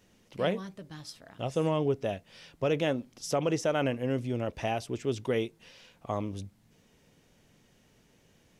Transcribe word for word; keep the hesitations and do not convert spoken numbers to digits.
They right? want the best for us. Nothing wrong with that. But again, somebody said on an interview in our past, which was great, um,